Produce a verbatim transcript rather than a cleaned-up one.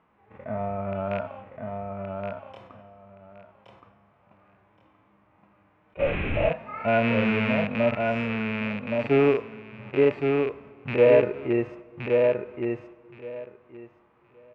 uh, uh, and and so if there is there is there is